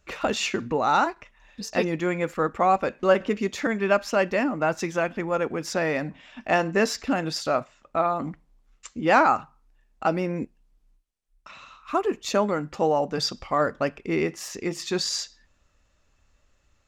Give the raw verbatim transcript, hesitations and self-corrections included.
because you're black and you're doing it for a profit. Like if you turned it upside down, that's exactly what it would say. And and this kind of stuff, um, yeah. I mean, how do children pull all this apart? Like it's it's just